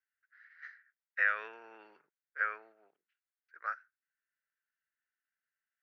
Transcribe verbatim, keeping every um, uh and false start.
É o é o sei lá.